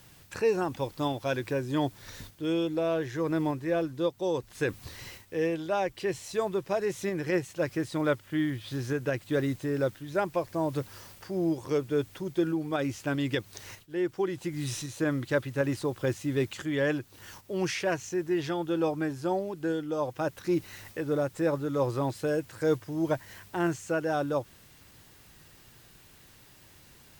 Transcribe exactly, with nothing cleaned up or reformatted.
très important à l'occasion de la journée mondiale de Quds. Et la question de Palestine reste la question la plus d'actualité, la plus importante pour de toute l'Oumma islamique. Les politiques du système capitaliste oppressif et cruel ont chassé des gens de leur maison, de leur patrie et de la terre de leurs ancêtres pour installer à leur